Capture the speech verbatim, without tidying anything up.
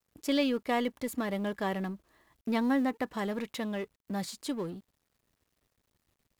ചില യൂക്കാലിപ്റ്റസ് മരങ്ങൾ കാരണം ഞങ്ങൾ നട്ട ഫലവൃക്ഷങ്ങൾ നശിച്ചുപോയി.